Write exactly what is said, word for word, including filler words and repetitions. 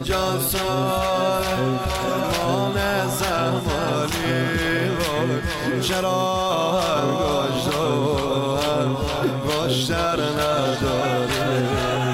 جاسای فرمان زمانی چرا هر گشت و هر گشتر نداری